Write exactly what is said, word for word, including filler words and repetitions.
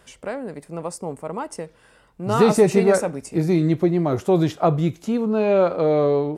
Правильно? Ведь в новостном формате на Здесь освещение я тебя, событий. Извини, не понимаю, что значит объективное... Э...